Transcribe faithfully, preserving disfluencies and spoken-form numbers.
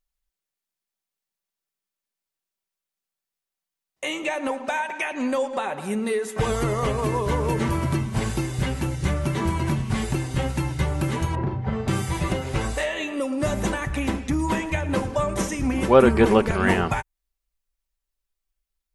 Ain't got nobody, got nobody in this world. There ain't no nothing I can't do, ain't got no one to see me. What a good looking ram.